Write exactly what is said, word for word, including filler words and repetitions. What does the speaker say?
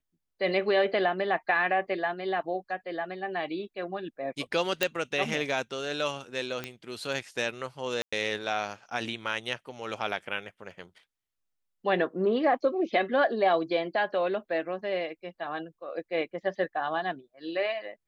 Tenés cuidado y te lame la cara, te lame la boca, te lame la nariz, que como el ¿Y perro. cómo te protege el ¿Cómo? gato de los, de los intrusos externos o de las alimañas como los alacranes, por ejemplo? Bueno, mi gato, por ejemplo, le ahuyenta a todos los perros de, que estaban, co- que, que se acercaban a mí. Él le,